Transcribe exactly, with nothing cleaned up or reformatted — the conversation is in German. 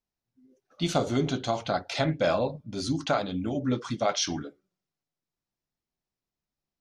Die verwöhnte Tochter Campbell besuchte eine noble Privatschule.